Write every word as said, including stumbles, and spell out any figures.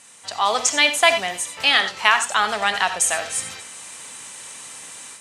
all of tonight's segments and past On the Run episodes.